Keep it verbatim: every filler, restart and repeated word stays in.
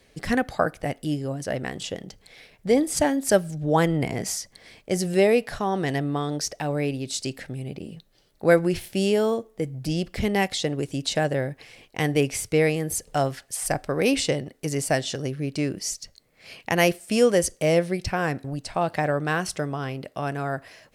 You kind of park that ego, as I mentioned. This sense of oneness is very common amongst our A D H D community, where we feel the deep connection with each other and the experience of separation is essentially reduced. And I feel this every time we talk at our mastermind on our